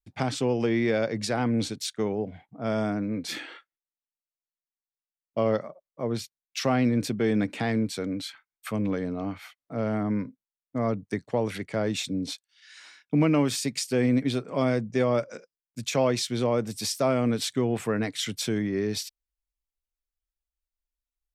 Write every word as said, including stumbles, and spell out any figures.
pass all the uh, exams at school, and I, I was training to be an accountant, funnily enough. Um, I had the qualifications. And when I was sixteen, it was I had the, uh, the choice was either to stay on at school for an extra two years